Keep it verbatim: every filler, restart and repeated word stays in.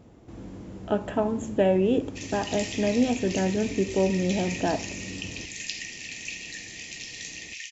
Accounts varied, but as many as a dozen people may have died.